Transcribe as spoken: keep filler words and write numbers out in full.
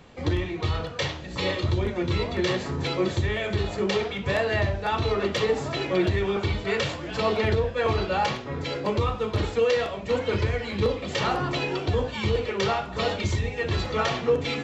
Really, man, it's getting quite ridiculous. I'm serving to Whippy Bella and after like this, I do with me kids, so get up out of that. I'm not the Messiah, I'm just a very lucky sap. Lucky I can rap, cause me singing is crap. Lucky